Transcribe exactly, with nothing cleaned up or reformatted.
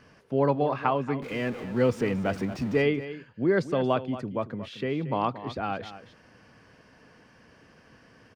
affordable housing and real estate investing. Today, we are so lucky to welcome Shay Mock. Uh,